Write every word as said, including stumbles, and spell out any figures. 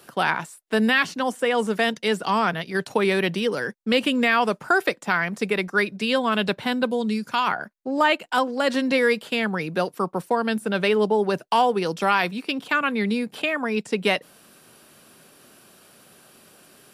class. The national sales event is on at your Toyota dealer, making now the perfect time to get a great deal on a dependable new car. Like a legendary Camry built for performance and available with all-wheel drive, you can count on your new Camry to get